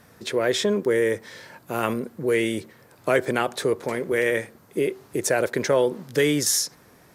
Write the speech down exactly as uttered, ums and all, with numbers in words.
Situation where um, we open up to a point where it, it's out of control. These